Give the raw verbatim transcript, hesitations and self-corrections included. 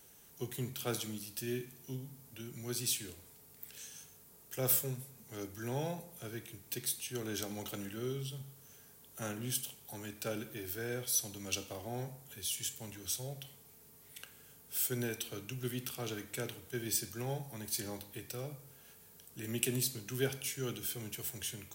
aucune trace d'humidité ou de moisissure. Plafond euh, blanc avec une texture légèrement granuleuse, un lustre en métal et verre sans dommage apparent et suspendu au centre. Fenêtre double vitrage avec cadre P V C blanc en excellent état. Les mécanismes d'ouverture et de fermeture fonctionnent